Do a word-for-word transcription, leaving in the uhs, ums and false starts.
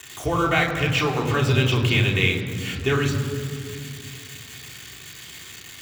quarterback, pitcher, or presidential candidate, there is